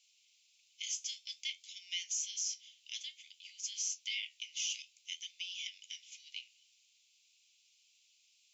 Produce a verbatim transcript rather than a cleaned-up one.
As the attack commences, other road users stare in shock at the mayhem unfolding.